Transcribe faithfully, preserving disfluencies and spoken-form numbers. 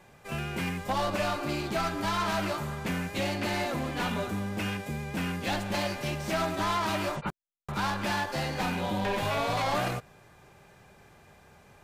Pobre o millonario tiene un amor y hasta el diccionario habla del amor.